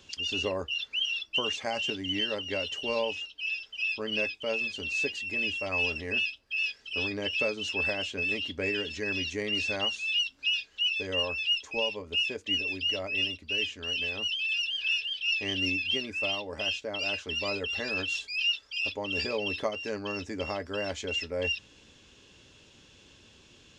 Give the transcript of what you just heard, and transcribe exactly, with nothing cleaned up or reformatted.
This is our first hatch of the year. I've got twelve ringneck pheasants and six guinea fowl in here. The ringneck pheasants were hatched in an incubator at Jeremy Janey's house. There are twelve of the fifty that we've got in incubation right now. And the guinea fowl were hatched out actually by their parents up on the hill, and we caught them running through the high grass yesterday.